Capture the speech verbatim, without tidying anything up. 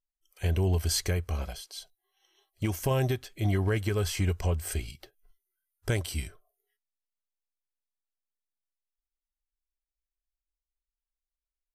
and all of Escape Artists. You'll find it in your regular Pseudopod feed. Thank you.